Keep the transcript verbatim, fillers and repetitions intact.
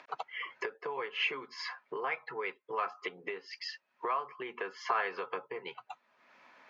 The toy shoots lightweight plastic discs roughly the size of a penny.